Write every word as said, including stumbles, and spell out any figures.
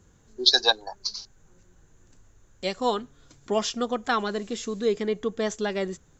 বিশের জন্য। এখন প্রশ্নকর্তা আমাদেরকে শুধু এখানে একটু প্যাচ লাগাই দিচ্ছে,